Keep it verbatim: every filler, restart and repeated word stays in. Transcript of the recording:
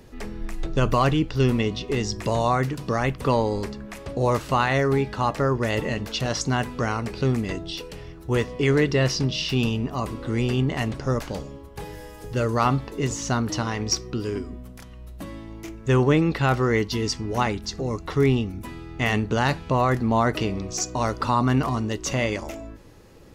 The body plumage is barred bright gold or fiery copper red and chestnut brown plumage with iridescent sheen of green and purple. The rump is sometimes blue. The wing coverage is white or cream, and black barred markings are common on the tail.